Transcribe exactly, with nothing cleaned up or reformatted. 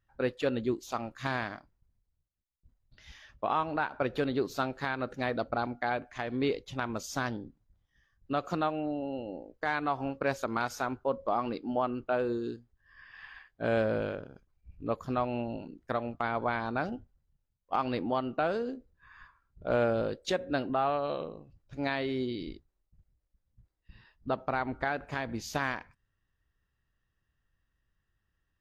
ประจนอายุสังขารพระองค์ได้ประจนอายุสังขารในไงดับรำการไขเมียชนะมาสันนอกขนมการนอกของพระสัมมาสัมพุทธพระองค์นิมนต์ตือนกขนมกรงปาวานั้นพระองค์นิมนต์ตืจัดหนึ่งดอลไงดับรำการไขบิสา